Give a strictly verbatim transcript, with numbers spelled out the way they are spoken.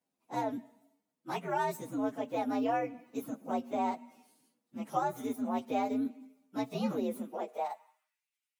Um, my garage doesn't look like that, my yard isn't like that, my closet isn't like that, and my family isn't like that.